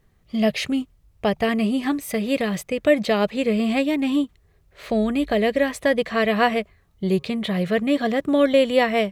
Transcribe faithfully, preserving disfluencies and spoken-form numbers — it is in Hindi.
लक्ष्मी, पता नहीं हम सही रास्ते पर जा भी रहे हैं या नहीं। फोन एक अलग रास्ता दिखा रहा है, लेकिन ड्राइवर ने गलत मोड़ ले लिया है।